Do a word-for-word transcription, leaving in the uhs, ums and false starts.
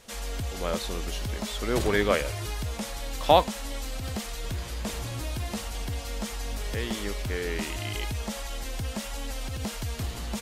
お前はその部署で、それを俺がやる。かっへい、オッケー。